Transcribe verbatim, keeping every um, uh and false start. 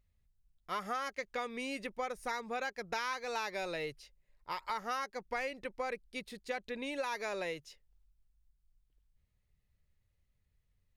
अहाँक कमीज पर सांभरक दाग लागल अछि आ अहाँक पैंट पर किछु चटनी लागल अछि।